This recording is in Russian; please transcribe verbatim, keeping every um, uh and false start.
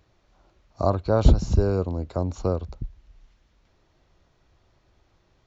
аркаша северный концерт